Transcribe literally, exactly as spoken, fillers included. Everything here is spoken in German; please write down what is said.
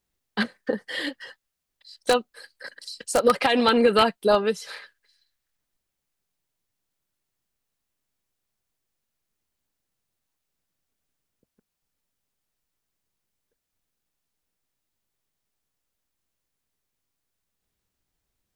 Ich glaube, das hat noch kein Mann gesagt, glaube ich.